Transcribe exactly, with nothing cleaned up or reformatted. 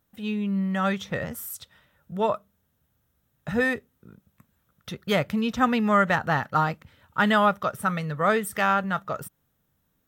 Have you noticed what, who, to, yeah, can you tell me more about that? Like, I know I've got some in the rose garden. I've got